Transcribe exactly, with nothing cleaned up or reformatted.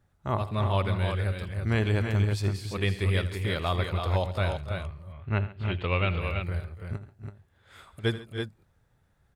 Ja, att man har den möjligheten. Möjligheten, precis. Och det är inte helt fel. Alla kommer inte hata en. Nej. Sluta vara vänner. Och det, det